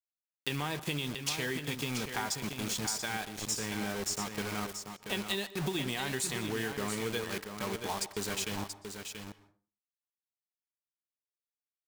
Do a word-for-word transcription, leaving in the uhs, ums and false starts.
in my opinion, cherry-picking the pass completion stat and saying that it's not good enough. And, and, and believe me, I understand where you're going with it, like uh, with lost possession.